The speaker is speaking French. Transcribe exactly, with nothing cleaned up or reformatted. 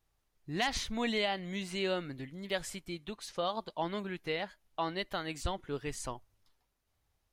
L'Ashmolean Museum de l'université d'Oxford en Angleterre en est un exemple récent.